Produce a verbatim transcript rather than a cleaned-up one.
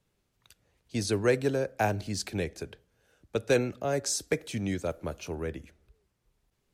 He's irregular and he's connected. But then I expect you knew that much already.